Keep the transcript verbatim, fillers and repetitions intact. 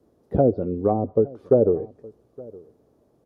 Cousin Robert Frederick.